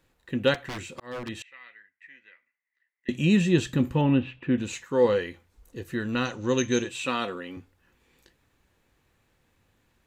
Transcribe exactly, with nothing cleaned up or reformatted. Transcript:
conductors already soldered to them. The easiest components to destroy, if you're not really good at soldering,